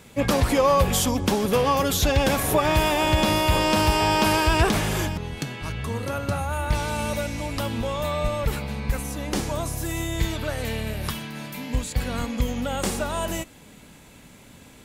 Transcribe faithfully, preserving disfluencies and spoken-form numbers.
Cogió y su pudor se fue. Acorralada en un amor casi imposible, buscando una salida.